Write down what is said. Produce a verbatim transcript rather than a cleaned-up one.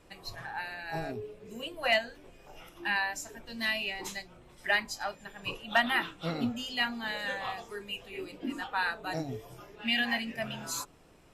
Uh, doing well, uh, sa katunayan, nag-branch out na kami. Iba na. Mm. Hindi lang uh, gourmet tuyo in tinapa, but mm. meron na rin kaming